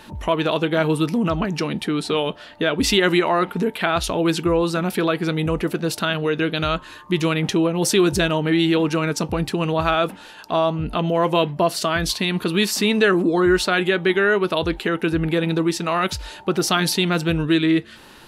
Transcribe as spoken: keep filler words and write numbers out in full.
Probably the other guy who's with Luna might join too. So yeah, we see every arc their cast always grows, and I feel like it's gonna be no different this time where they're gonna be joining too. And we'll see with Zeno, maybe he'll join at some point too, and we'll have um, a more of a buff science team, because we've seen their warrior side get bigger with all the characters they've been getting in the recent arcs, but the science team has been really